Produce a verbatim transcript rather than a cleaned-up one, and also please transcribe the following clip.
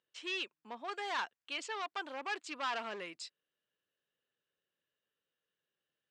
छी महोदया, केशव अपन रबड़ चिबा रहल अछि।